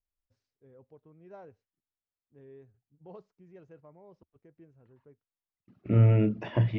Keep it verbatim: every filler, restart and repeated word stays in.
eh, oportunidades. Eh, ¿vos quisieras ser famoso? ¿Qué piensas al respecto? Mm,